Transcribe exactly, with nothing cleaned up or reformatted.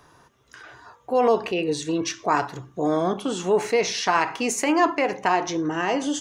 Coloquei os vinte e quatro pontos, vou fechar aqui sem apertar demais os